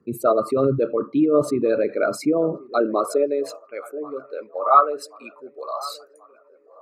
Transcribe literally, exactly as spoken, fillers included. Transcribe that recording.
instalaciones deportivas y de recreación, almacenes, refugios temporales y cúpulas.